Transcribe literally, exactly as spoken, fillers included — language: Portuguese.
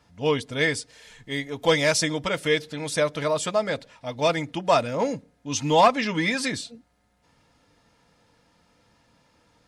dois, três, e conhecem o prefeito, tem um certo relacionamento. Agora, em Tubarão, os nove juízes...